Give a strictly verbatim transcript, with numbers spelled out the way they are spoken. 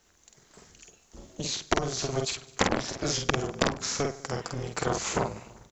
использовать пульт сбербокса как микрофон